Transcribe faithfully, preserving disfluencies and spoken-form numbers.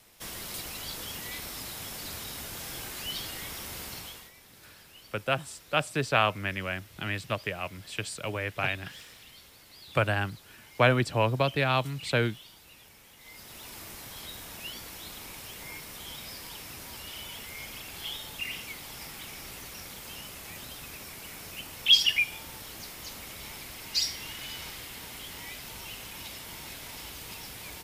But that's that's this album anyway. I mean, it's not the album. It's just a way of buying it. But um, why don't we talk about the album? So,